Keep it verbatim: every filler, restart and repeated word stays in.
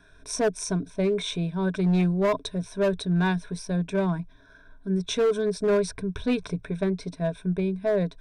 said something, she hardly knew what. Her throat and mouth were so dry, and the children's noise completely prevented her from being heard.